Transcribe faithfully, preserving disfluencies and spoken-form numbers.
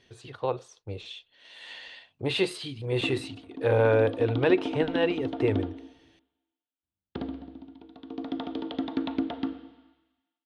نسيه خالص، ماشي. ماشي يا سيدي، ماشي يا سيدي. آآ الملك هنري التامن.